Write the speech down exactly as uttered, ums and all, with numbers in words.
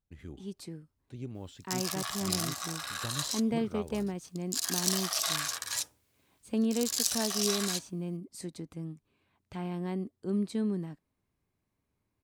이주 아이가 태어난 지 한 달 될 때 마시는 마늘주, 생일을 축하하기 위해 마시는 수주 등 다양한 음주 문학.